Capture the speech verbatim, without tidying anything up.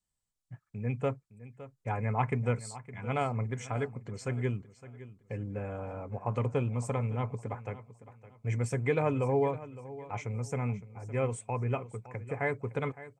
ان انت يعني معاك الدرس. يعني انا ما اكدبش عليك، كنت بسجل المحاضرات اللي مثلا اللي انا كنت بحتاجها، مش بسجلها اللي هو عشان مثلا اديها لاصحابي، لا، كنت كان في حاجات كنت انا